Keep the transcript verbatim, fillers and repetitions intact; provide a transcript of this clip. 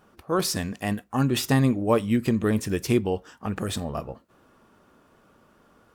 person and understanding what you can bring to the table on a personal level.